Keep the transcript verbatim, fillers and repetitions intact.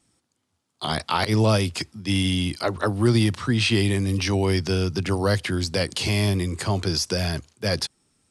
I, I like the, I, I really appreciate and enjoy the, the directors that can encompass that, that